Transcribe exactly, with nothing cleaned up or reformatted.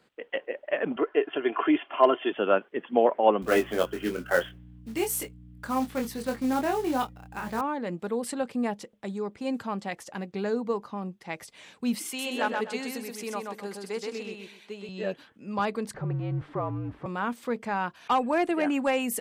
sort of increased policy so that it's more all-embracing of the human person. This conference was looking not only at Ireland but also looking at a European context and a global context. We've seen Lampedusa, we've seen off the coast of Italy the yes. migrants coming in from, from Africa. Are, were there yeah. any ways